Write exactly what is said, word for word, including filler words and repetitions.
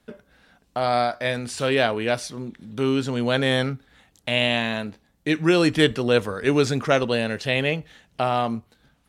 Uh, and so, yeah, we got some booze and we went in, and it really did deliver. It was incredibly entertaining. Um,